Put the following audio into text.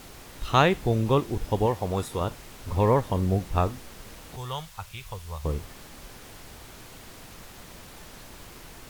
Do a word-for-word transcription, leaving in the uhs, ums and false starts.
থাই পোংগল উৎসৱৰ সময়ছোৱাত ঘৰৰ সন্মুখভাগ কোলম আঁকি সজোৱা হয়।